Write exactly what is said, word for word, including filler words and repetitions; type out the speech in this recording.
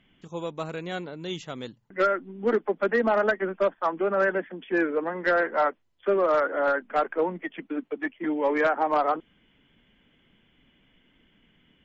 خو به بهرنیان نه شامل ګوري په دې مرحله کې تاسو سمدون ویل شم چې زمونږ څو کارکونکو چې په دې کې او یا هم